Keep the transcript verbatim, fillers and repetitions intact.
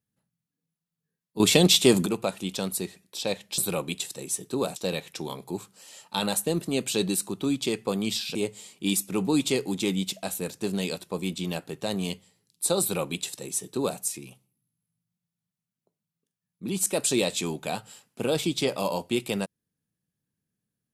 Usiądźcie w grupach liczących trzech czy zrobić w tej sytuacji czterech członków, a następnie przedyskutujcie poniższe i spróbujcie udzielić asertywnej odpowiedzi na pytanie, co zrobić w tej sytuacji. Bliska przyjaciółka prosi cię o opiekę nad